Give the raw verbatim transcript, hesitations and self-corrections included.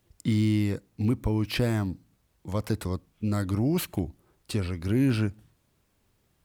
И мы получаем вот эту вот нагрузку, те же грыжи,